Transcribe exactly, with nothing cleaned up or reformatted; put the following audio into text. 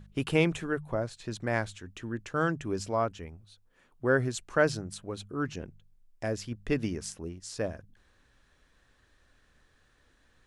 he came to request his master to return to his lodgings, where his presence was urgent, as he piteously said.